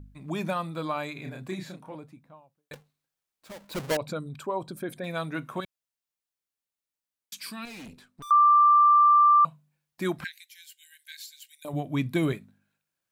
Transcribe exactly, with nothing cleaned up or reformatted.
with underlay in a decent quality carpet, top to bottom, twelve to fifteen hundred quid. Trade. Deal packages where investors, we know what we're doing.